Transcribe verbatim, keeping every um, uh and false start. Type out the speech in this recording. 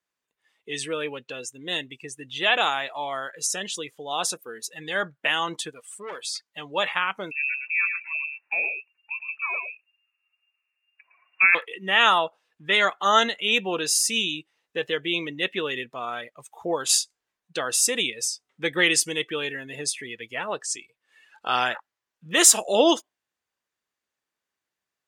is really what does them in, because the Jedi are essentially philosophers and they're bound to the Force. And what happens now, they are unable to see that they're being manipulated by, of course, Darth Sidious, the greatest manipulator in the history of the galaxy. Uh, this whole